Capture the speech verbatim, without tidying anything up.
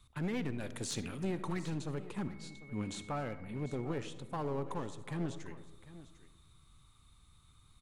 I made in that casino the acquaintance of a chemist who inspired me with a wish to follow a course of chemistry.